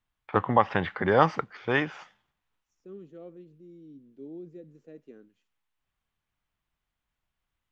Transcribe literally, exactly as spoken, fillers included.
Foi com bastante criança que fez? São jovens de doze a dezessete anos.